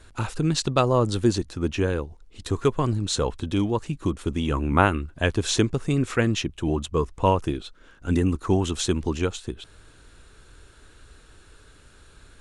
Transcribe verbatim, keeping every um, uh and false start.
After Mister Ballard's visit to the jail, he took upon himself to do what he could for the young man, out of sympathy and friendship towards both parties, and in the cause of simple justice.